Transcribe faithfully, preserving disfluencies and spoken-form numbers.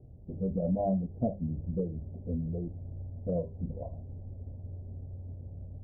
because I'm on the company's base in Lake Elsinore.